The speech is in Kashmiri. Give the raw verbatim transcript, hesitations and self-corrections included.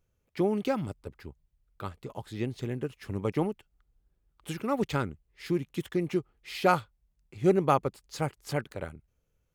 چون کیٛاہ مطلب چُھ کانٛہہ تہ آکسیجن سلنڈر چھُنہٕ بچومُت؟ ژٕ چھُکھنا وُچھان شُرۍ کتھہٕ کٔنۍ چھِ شاہ ہینہٕ باپت ژھرٹھ ژھرٹھ کران۔